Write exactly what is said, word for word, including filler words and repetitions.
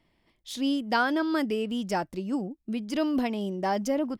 ಶ್ರೀ ದಾನಮ್ಮದೇವಿ ಜಾತ್ರೆಯು ವಿಜೃಂಭಣೆಯಿಂದ ಜರುಗುತ್ತದೆ.